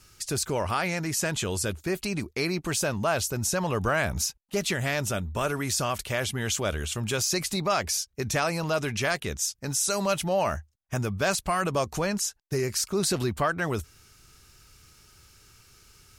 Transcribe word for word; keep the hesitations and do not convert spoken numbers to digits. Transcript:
to score high-end essentials at fifty to eighty percent less than similar brands. Get your hands on buttery soft cashmere sweaters from just sixty bucks, Italian leather jackets, and so much more. And the best part about Quince, they exclusively partner with